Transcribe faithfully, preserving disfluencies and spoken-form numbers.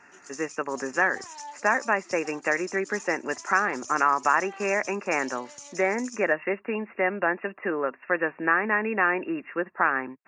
irresistible desserts. Start by saving thirty-three percent with Prime on all body care and candles. Then get a fifteen stem bunch of tulips for just nine ninety-nine each with Prime.